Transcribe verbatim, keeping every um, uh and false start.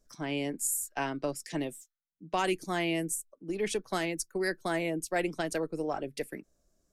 clients, um, both kind of body clients, leadership clients, career clients, writing clients. I work with a lot of different